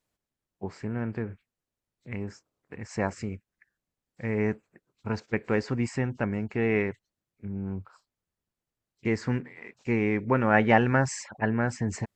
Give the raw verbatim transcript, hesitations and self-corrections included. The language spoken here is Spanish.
Posiblemente es, sea así. Eh, Respecto a eso dicen también que, mm, que es un, eh, que bueno, hay almas, almas encerradas